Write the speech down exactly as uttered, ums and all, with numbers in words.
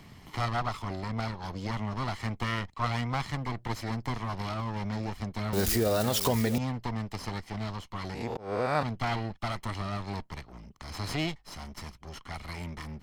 bajo el lema "El gobierno de la gente", con la imagen del presidente rodeado de medio centenar de ciudadanos convenientemente seleccionados por el equipo mental para trasladarle preguntas. Así, Sánchez busca reinventar